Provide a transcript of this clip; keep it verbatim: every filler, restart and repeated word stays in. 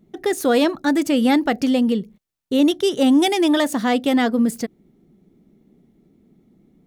നിങ്ങൾക്ക് സ്വയം അത് ചെയ്യാൻ പറ്റില്ലെങ്കിൽ എനിക്ക് എങ്ങനെ നിങ്ങളെ സഹായിക്കാനാകും, മിസ്റ്റർ